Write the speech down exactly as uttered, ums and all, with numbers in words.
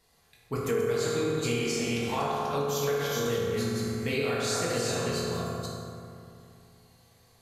With their resolute gaze and hot, outstretched limbs, they are citizens.